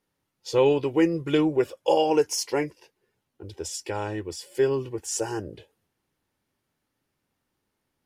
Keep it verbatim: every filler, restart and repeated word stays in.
So the wind blew with all its strength, and the sky was filled with sand.